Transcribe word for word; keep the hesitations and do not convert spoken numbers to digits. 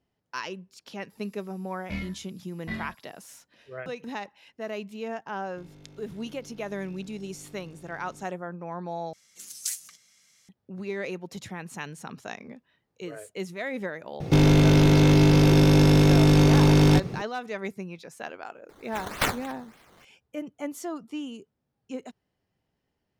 I can't think of a more ancient human practice. Right. Like that that idea of if we get together and we do these things that are outside of our normal, we're able to transcend something is right. is very, very old. So, yeah, I, I loved everything you just said about it. Yeah, yeah. And and so the it,